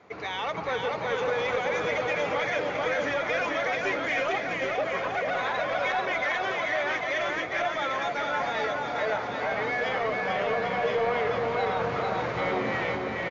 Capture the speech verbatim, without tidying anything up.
Claro, porque eso, porque eso le digo a alguien que tiene un magazine. Pero si yo quiero un magazine mío, yo quiero mi quedo, porque quiero si quiero para no matar a la